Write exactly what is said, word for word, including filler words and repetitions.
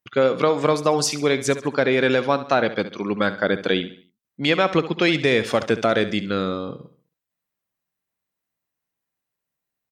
Că vreau, vreau să dau un singur exemplu care e relevant tare pentru lumea în care trăim. Mie mi-a plăcut o idee foarte tare din,